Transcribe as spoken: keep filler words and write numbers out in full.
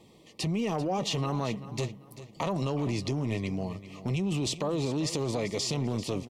To me, I watch him and I'm like, I don't know what he's doing anymore. When he was with Spurs, at least there was like a semblance of